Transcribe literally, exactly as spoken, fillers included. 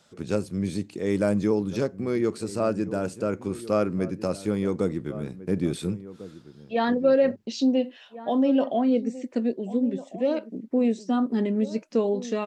yapacağız? Müzik, eğlence olacak mı? Yoksa sadece dersler, kurslar, meditasyon, yoga gibi mi? Ne diyorsun? Yani böyle şimdi on ile on yedisi tabii uzun bir süre. Bu yüzden hani müzik de olacak,